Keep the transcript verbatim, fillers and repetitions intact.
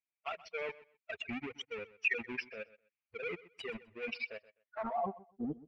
Отсюда очевидно, что чем выше рейд, тем больше команд